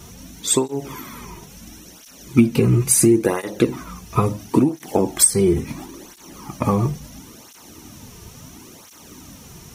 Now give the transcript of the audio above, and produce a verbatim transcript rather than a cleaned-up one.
So we can say that a group of cells, a